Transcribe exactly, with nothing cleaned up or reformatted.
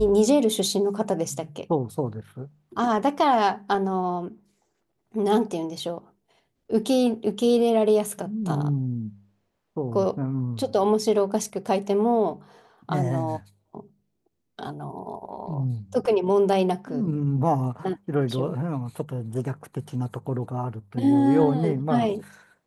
ニジェール出身の方でしたっけ？そうそうです。ああ、だから、あの、なんて言うんでしょう。受け、受け入れられやすかうった。ん。そうですね。こう、ちょっとうん。面白おかしく書いても、えあの、え。あの、うん。特に問題なく、うん、まあ、なんていろいろ、う言うんでしょんちょっと自虐的なところがあるとう。いうように、うーん、はまあ、い。